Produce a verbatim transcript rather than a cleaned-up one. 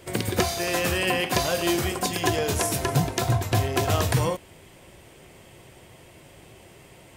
तेरे घर विच यसु